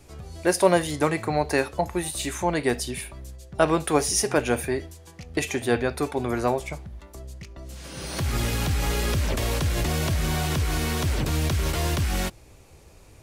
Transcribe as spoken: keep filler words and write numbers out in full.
Laisse ton avis dans les commentaires en positif ou en négatif. Abonne-toi si c'est pas déjà fait. Et je te dis à bientôt pour de nouvelles aventures.